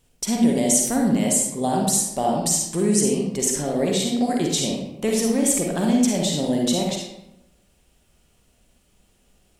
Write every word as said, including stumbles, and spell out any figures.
Tenderness, firmness, lumps, bumps, bruising, discoloration, or itching. There's a risk of unintentional injection.